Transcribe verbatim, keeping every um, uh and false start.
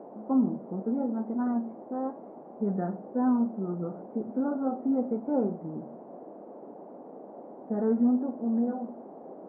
como português, matemática, redação, filosofia. Filosofia você teve? Era junto com o meu